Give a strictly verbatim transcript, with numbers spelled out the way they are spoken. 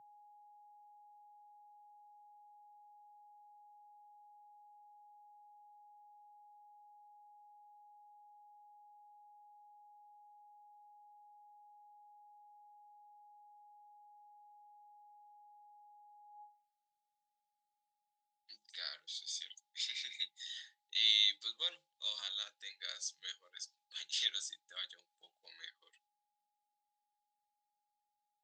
Claro, eso es cierto. Y pues bueno, ojalá tengas mejores compañeros y te vaya un poco mejor.